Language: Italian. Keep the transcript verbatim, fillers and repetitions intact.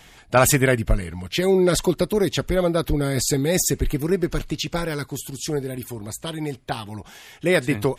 dalla sede Rai di Palermo. C'è un ascoltatore che ci ha appena mandato una sms perché vorrebbe partecipare alla costruzione della riforma, stare nel tavolo. Lei ha sì. detto